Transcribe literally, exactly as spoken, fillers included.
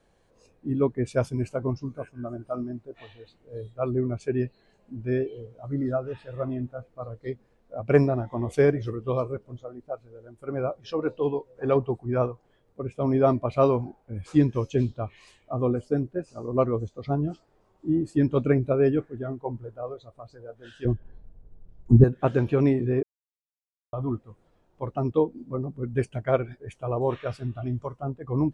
Y lo que se hace en esta consulta fundamentalmente pues, es eh, darle una serie de eh, habilidades, herramientas para que aprendan a conocer y sobre todo a responsabilizarse de la enfermedad y sobre todo el autocuidado. Por esta unidad han pasado eh, ciento ochenta adolescentes a lo largo de estos años y ciento treinta de ellos pues, ya han completado esa fase de atención, de atención y de adulto. Por tanto, bueno, pues destacar esta labor que hacen tan importante con un